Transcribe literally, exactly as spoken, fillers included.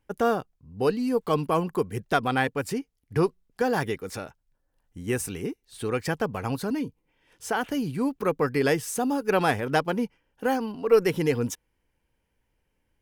त बलियो कम्पाउन्डको भित्ता बनाएपछि ढुक्क लागेको छ। यसले सुरक्षा त बढाउँछ नै साथै यो प्रोपर्टीलाई समग्रमा हेर्दा पनि राम्रो देखिने हुन्छ।